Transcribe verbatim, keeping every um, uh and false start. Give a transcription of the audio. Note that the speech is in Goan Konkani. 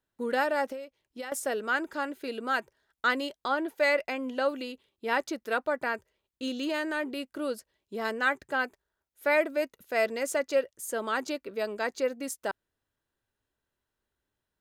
हुडा राधे ह्या सलमान खान फिल्मांत आनी अनफेयर अँड लव्हली ह्या चित्रपटांत इलियाना डिक्रूझ ह्या नाटकांत फॅड विथ फेयरनेसाचेर समाजीक व्यंग्याचेर दिसता.